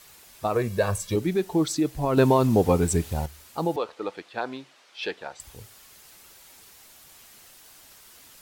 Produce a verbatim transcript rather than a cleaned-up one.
برای دستیابی به کرسی پارلمان مبارزه کرد، اما با اختلاف کمی شکست خورد.